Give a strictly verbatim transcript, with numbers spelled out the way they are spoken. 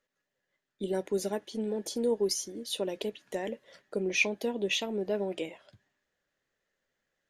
Il impose rapidement Tino Rossi sur la capitale comme le chanteur de charme d'avant-guerre.